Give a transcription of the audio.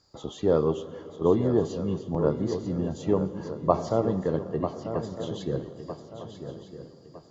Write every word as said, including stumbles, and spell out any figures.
asociados, prohíbe asimismo la discriminación basada en características sociales.